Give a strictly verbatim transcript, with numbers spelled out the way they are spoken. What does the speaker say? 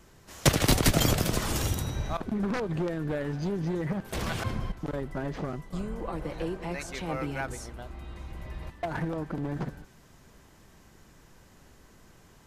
Good game, guys. G G. Right, nice one. You are the Apex Thank champions. You for grabbing me, man. Ah, you're welcome, man.